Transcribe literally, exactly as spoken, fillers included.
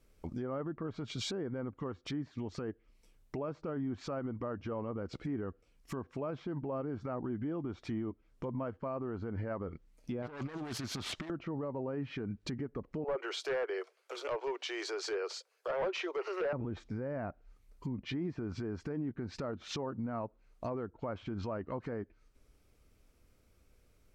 You know, every person should say. And then, of course, Jesus will say, blessed are you, Simon Bar-Jonah, that's Peter, for flesh and blood has not revealed this to you, but my Father is in heaven. Yeah. So in other words, it's a spiritual revelation to get the full understanding of who Jesus is. Once you've established that, who Jesus is, then you can start sorting out other questions like, okay,